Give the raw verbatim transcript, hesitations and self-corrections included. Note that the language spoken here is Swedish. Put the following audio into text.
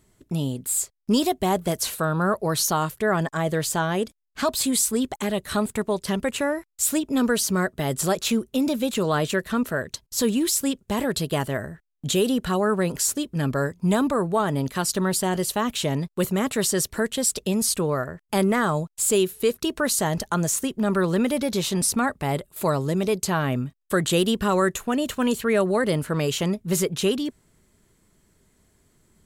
needs. Need a bed that's firmer or softer on either side? Helps you sleep at a comfortable temperature? Sleep Number Smart Beds let you individualize your comfort, so you sleep better together. J D Power ranks Sleep Number number one in customer satisfaction with mattresses purchased in-store. And now, save fifty percent on the Sleep Number Limited Edition Smart Bed for a limited time. For J D Power twenty twenty-three award information, visit J D